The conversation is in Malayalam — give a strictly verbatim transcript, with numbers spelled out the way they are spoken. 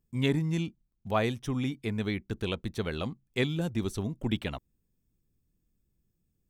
ഞെരിഞ്ഞിൽ വയൽച്ചുള്ളി എന്നിവയിട്ട് തിളപ്പിച്ച വെള്ളം എല്ലാ ദിവസവും കുടിക്കണം